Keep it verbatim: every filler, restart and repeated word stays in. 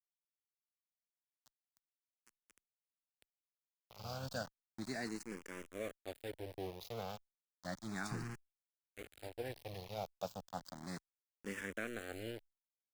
อ๋อจะอยู่ที่ไอริสเหมือนกันเพราะว่าเขาเคยบูมบูมใช่ไหมแต่ทีเนี้ยเขาก็เป็นคนหนึ่งที่แบบประสบความสำเร็จในทางด้านนั้น